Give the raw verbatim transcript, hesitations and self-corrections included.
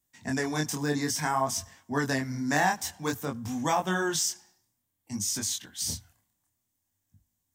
And they went to Lydia's house where they met with the brothers and sisters.